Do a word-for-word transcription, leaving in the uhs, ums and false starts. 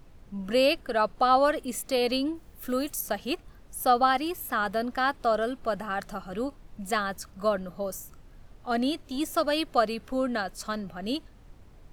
brake र power steering फ्लुइडसहित सवारी साधनका तरल पदार्थहरू जाँच गर्नुहोस् अनि ती सबै परिपूर्ण छन् भनी